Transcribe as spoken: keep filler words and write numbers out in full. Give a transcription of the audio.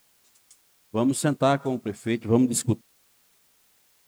Vamos sentar com o prefeito, vamos discutir.